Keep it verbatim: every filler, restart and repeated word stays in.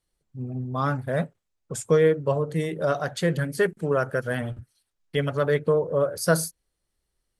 मांग है उसको ये बहुत ही अ, अच्छे ढंग से पूरा कर रहे हैं कि मतलब एक तो अ, सस